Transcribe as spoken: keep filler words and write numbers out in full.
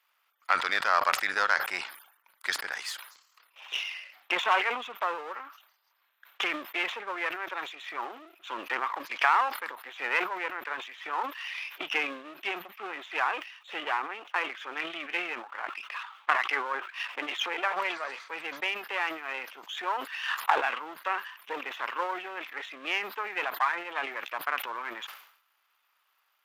Antonieta, a partir de ahora, ¿qué? ¿Qué esperáis? Que salga el usurpador, que empiece el gobierno de transición, son temas complicados, pero que se dé el gobierno de transición y que en un tiempo prudencial se llamen a elecciones libres y democráticas, para que Venezuela vuelva después de veinte años de destrucción a la ruta del desarrollo, del crecimiento y de la paz y de la libertad para todos los venezolanos.